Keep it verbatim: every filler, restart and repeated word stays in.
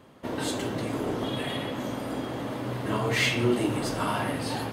Stood the old man, now shielding his eyes.